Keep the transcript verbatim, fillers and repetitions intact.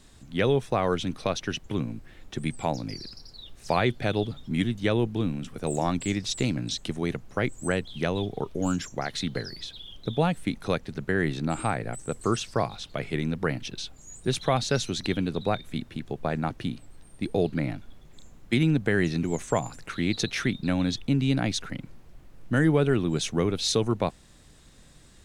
Yellow flowers and clusters bloom to be pollinated. Five-petaled, muted yellow blooms with elongated stamens give way to bright red, yellow, or orange waxy berries. The Blackfeet collected the berries in the hide after the first frost by hitting the branches. This process was given to the Blackfeet people by Napi, the old man. Beating the berries into a froth creates a treat known as Indian ice cream. Meriwether Lewis wrote of silver buffalo.